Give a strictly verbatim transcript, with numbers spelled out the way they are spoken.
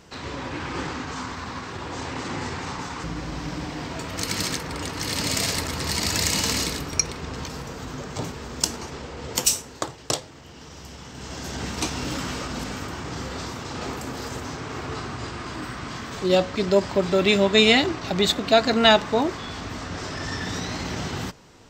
ये आपकी दो कटोरी हो गई है। अब इसको क्या करना है आपको,